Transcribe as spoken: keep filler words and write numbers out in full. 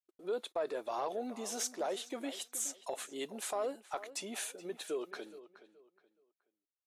wird bei der Wahrung dieses Gleichgewichts auf jeden Fall aktiv mitwirken.